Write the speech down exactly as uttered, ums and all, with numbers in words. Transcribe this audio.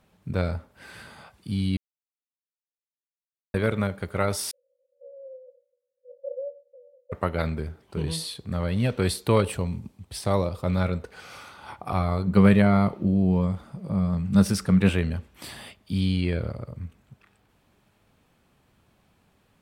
Да. И, наверное, как раз пропаганды, то mm-hmm. есть на войне, то есть то, о чем писала Ханна Аренд, а, говоря о а, нацистском режиме. И